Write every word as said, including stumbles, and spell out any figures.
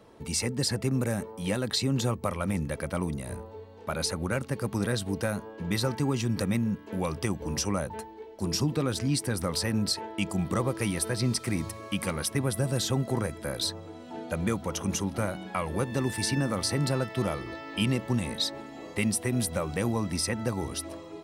disset de setembre hi ha eleccions al Parlament de Catalunya. Per assegurar-te que podràs votar, vés al teu ajuntament o al teu consolat. Consulta les llistes del cens i comprova que hi estàs inscrit i que les teves dades són correctes. També ho pots consultar al web de l'Oficina del Cens Electoral, I N E punt es. Tens temps del deu al disset d'agost.